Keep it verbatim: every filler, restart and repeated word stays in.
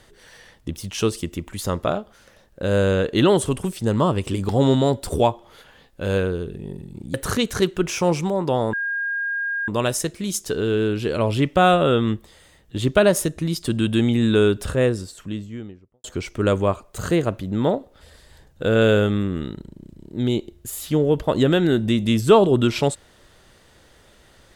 des petites choses qui étaient plus sympas. Euh, et là, on se retrouve finalement avec les grands moments trois. Il euh, y a très très peu de changements dans, dans la setlist. Euh, j'ai, alors, j'ai pas, euh, j'ai pas la setlist de deux mille treize sous les yeux, mais je pense que je peux l'avoir très rapidement. Euh, mais si on reprend, il y a même des, des ordres de chansons.